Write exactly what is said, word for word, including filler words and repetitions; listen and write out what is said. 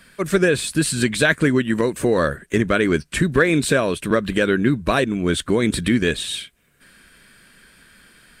Vote for this. This is exactly what you vote for. Anybody with two brain cells to rub together knew Biden was going to do this.